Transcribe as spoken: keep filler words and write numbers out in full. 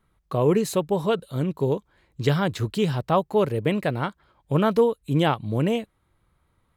ᱠᱟᱹᱣᱰᱤ ᱥᱚᱯᱚᱦᱚᱫ ᱟᱱ ᱠᱚ ᱡᱟᱦᱟᱸ ᱡᱷᱩᱸᱠᱤ ᱦᱟᱛᱟᱣ ᱠᱚ ᱨᱮᱵᱮᱱ ᱠᱟᱱᱟ ᱚᱱᱟ ᱫᱚ ᱤᱧᱟᱹᱜ ᱢᱚᱱᱮ